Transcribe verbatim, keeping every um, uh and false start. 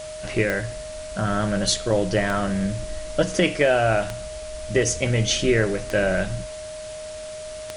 here. Uh, I'm going to scroll down. Let's take uh, this image here with the